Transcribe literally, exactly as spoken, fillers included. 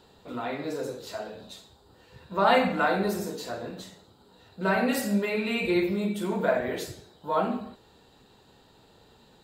blindness as a challenge. Why blindness is a challenge? Blindness mainly gave me two barriers. One,